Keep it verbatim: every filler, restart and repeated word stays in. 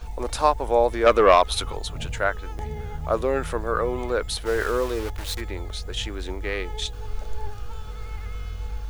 On the top of all the other obstacles which attracted me, I learned from her own lips very early in the proceedings that she was engaged.